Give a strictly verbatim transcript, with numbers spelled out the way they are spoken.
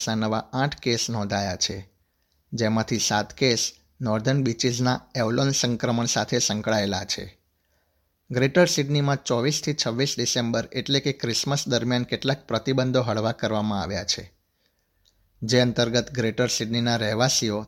નવા આઠ કેસ નોંધાયા છે, જેમાંથી સાત કેસ નોર્ધન બીચીસના એવલોન સંક્રમણ સાથે સંકળાયેલા છે. ગ્રેટર સિડનીમાં ચોવીસથી છવ્વીસ ડિસેમ્બર એટલે કે ક્રિસમસ દરમિયાન કેટલાક પ્રતિબંધો હળવા કરવામાં આવ્યા છે, જે અંતર્ગત ગ્રેટર સિડનીના રહેવાસીઓ